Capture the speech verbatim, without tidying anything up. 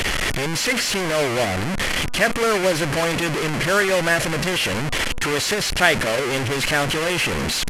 In sixteen oh one, Kepler was appointed imperial mathematician to assist Tycho in his calculations.